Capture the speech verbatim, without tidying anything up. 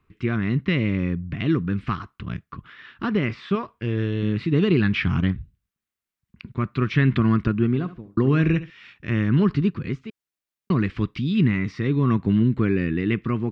effettivamente bello, ben fatto, ecco. Adesso eh, si deve rilanciare. quattrocentonovantaduemila follower, eh, molti di questi seguono le fotine, seguono comunque le, le, le provocazioni